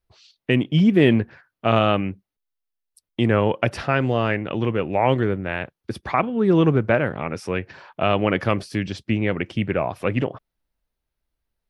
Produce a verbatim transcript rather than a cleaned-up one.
And even, um, you know, a timeline a little bit longer than that, it's probably a little bit better, honestly, uh, when it comes to just being able to keep it off. Like, you don't